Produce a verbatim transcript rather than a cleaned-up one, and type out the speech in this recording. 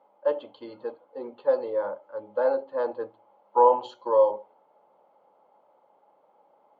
educated in Kenya and then attended Bromsgrove.